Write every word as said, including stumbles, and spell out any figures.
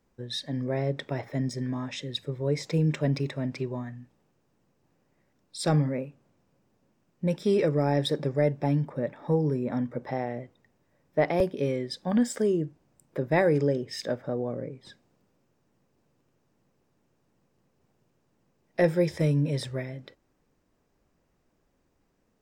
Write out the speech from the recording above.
and read by Fens and Marshes for Voice Team twenty twenty-one. Summary. Nikki arrives at the red banquet wholly unprepared. The egg is, honestly, the very least of her worries. Everything is red.